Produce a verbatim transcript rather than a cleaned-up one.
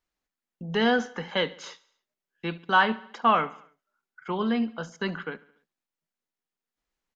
"There's the hitch," replied Turf, rolling a cigarette.